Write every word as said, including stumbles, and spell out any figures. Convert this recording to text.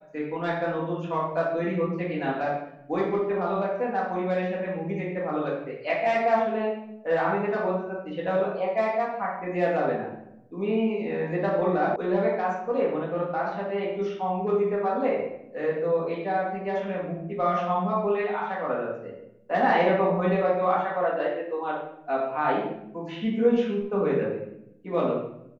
যে কোনো একটা নতুন শখ তার তৈরি হচ্ছে কিনা, তার বই পড়তে ভালো লাগছে না পরিবারের সাথে মুভি দেখতে ভালো লাগছে। একা একা আসলে আহ, আমি যেটা বলতে চাচ্ছি সেটা হলো একা একা থাকতে দেয়া যাবে না। তুমি আহ, যেটা বললা ওইভাবে কাজ করে মনে করো তার সাথে একটু সঙ্গ দিতে পারলে আহ, তো এইটা থেকে আসলে মুক্তি পাওয়া সম্ভব বলে আশা করা যাচ্ছে। তাই না? এরকম হইলে হয়তো আশা করা যায় যে তোমার আহ, ভাই খুব শীঘ্রই সুস্থ হয়ে যাবে। কি বলো?